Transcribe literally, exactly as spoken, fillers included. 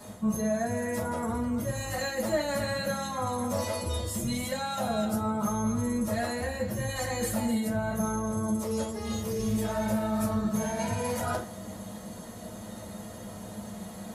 Jai Ram Jai Jai Ram, Siya Ram Jai Jai Siya Ram, Siya Ram Jai Ram.